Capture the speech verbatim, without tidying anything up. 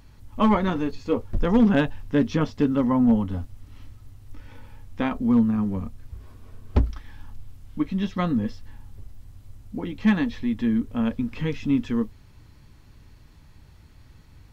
Oh right, no, they're just all, they're all there. They're just in the wrong order. That will now work. We can just run this. What you can actually do, uh, in case you need to